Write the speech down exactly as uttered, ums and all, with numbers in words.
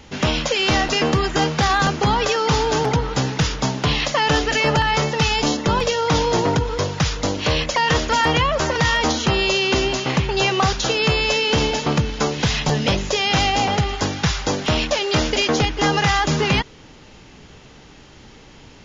Я бегу за тобою, разрываясь мечтою, растворяюсь в ночи, не молчи. Вместе не встречать нам рассвет.